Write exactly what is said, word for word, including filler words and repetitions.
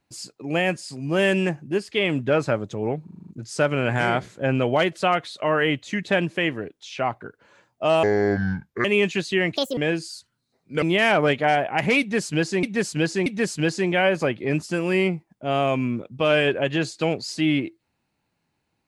Lance Lynn, this game does have a total. It's seven and a half, and the White Sox are a two ten favorite. Shocker. Uh, um, any interest here in Casey Miz? No. Yeah, like I, I hate dismissing, dismissing, dismissing guys like instantly. Um, but I just don't see